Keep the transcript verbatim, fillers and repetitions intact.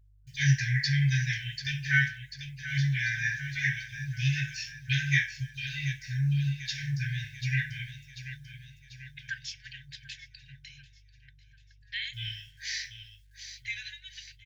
끝까지 당첨된데 어떻게 할 어떻게 할 생각에 표정이거든. 너는 만약에 그까지 그까지 당첨되면 해줄 거야. 해줄 거야. 해줄 거야. 일단 기분이 엄청 좋을 것 같아. 네? 어, 어. 내가 한 번도 못